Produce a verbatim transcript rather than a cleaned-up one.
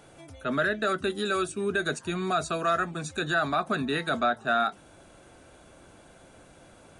Kamar yadda watakila wasu daga cikin masu sauraron bin suka ji a makon da ya gabata,